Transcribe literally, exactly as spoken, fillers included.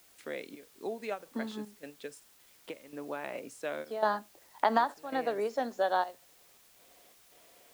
free. You, all the other pressures mm-hmm. can just get in the way. So yeah, and that's one of the reasons that I've